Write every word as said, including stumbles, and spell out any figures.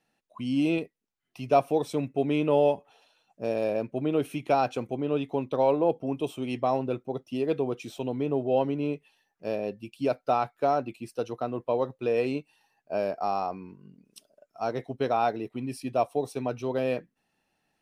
qui ti dà forse un po' meno eh, un po' meno efficacia, un po' meno di controllo appunto sui rebound del portiere, dove ci sono meno uomini eh, di chi attacca, di chi sta giocando il power play eh, a, a recuperarli, quindi si dà forse maggiore